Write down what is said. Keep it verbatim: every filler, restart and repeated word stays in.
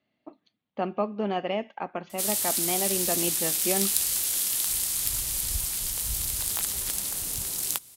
Tampoc dóna dret a percebre cap mena d'indemnitzacions.